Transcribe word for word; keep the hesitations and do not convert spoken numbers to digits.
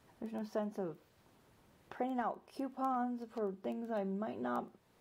There's no sense of printing out coupons for things I might not